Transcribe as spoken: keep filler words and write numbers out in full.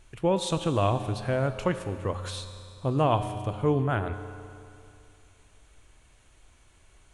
It was such a laugh as Herr Teufeldrock's, a laugh of the whole man.